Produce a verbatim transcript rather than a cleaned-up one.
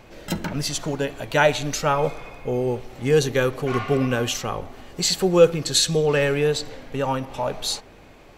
And this is called a, a gauging trowel, or years ago called a bull nose trowel. This is for working into small areas behind pipes.